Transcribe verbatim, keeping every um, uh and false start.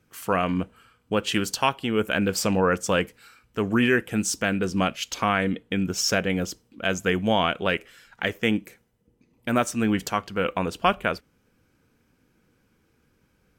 from what she was talking with End of Summer, where it's like the reader can spend as much time in the setting as as they want. Like, I think, and that's something we've talked about on this podcast,